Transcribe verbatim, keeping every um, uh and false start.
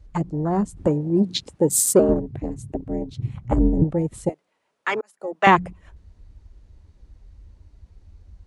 At last they reached the sea and passed the bridge, and then Braith said, "I must go back."